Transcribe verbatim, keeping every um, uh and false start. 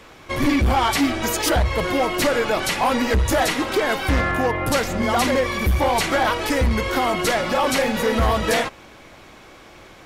Beat high, eat this track, a born predator, on the attack. You can't fool, poor press me, I'll make you fall back. I came to combat, y'all lanes ain't on that.